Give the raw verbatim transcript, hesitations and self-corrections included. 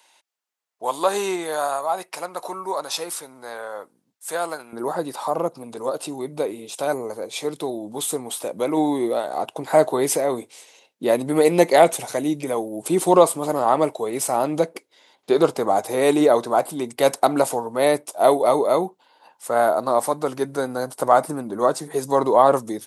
والله آه، بعد الكلام ده كله انا شايف ان آه، فعلا ان الواحد يتحرك من دلوقتي ويبدأ يشتغل على تأشيرته ويبص لمستقبله. آه، هتكون حاجة كويسة قوي. يعني بما انك قاعد في الخليج، لو في فرص مثلا عمل كويسة عندك تقدر تبعتها لي او تبعت لي لينكات املة فورمات او او او فانا افضل جدا ان انت تبعت لي من دلوقتي بحيث برضو اعرف